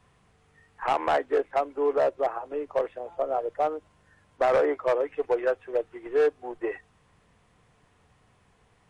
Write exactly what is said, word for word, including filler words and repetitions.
هم مجلس هم دولت و همه کارشناسان البته برای کارهایی که باید صورت بگیره بوده.